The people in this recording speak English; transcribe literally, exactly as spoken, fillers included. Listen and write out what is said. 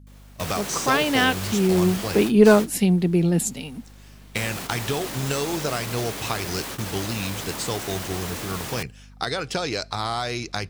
about We're crying out to you, but you don't seem to be listening. And I don't know that I know a pilot who believes that cell phones will interfere on a plane. I got to tell you, I, I